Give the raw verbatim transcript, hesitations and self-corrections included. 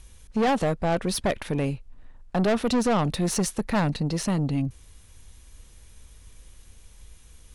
The other bowed respectfully, and offered his arm to assist the Count in descending.